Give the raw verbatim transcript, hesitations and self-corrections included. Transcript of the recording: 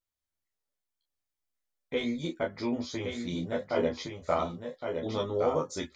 Egli aggiunse infine alla città una nuova zecca